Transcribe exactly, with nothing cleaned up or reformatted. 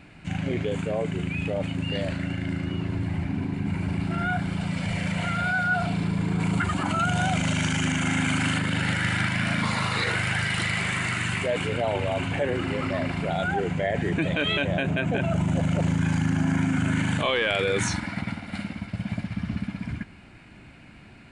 Move that dog across the cat. That's a hell of a lot better than that John Deere battery thing. Oh yeah, it is.